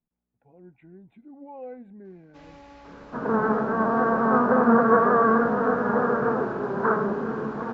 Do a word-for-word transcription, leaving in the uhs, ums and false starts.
Potter turned to the wise man.